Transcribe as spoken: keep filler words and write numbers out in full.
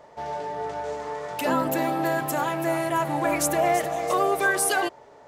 Counting the time that I've wasted over so